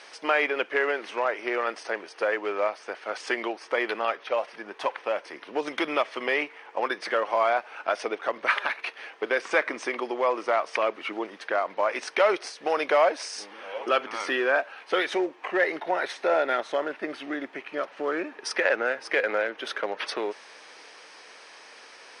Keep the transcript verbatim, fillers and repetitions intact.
made an appearance right here on Entertainment Today with us. Their first single, Stay the Night, charted in the top thirty. It wasn't good enough for me. I wanted it to go higher, uh, so they've come back with their second single, The World Is Outside, which we want you to go out and buy. It's Ghosts. Morning, guys. Mm-hmm. Lovely to see you there. So it's all creating quite a stir now, Simon. Things are really picking up for you. It's getting there. It's getting there. We've just come off tour.